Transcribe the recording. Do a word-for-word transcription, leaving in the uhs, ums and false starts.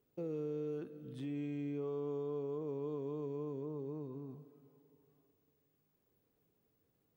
जियो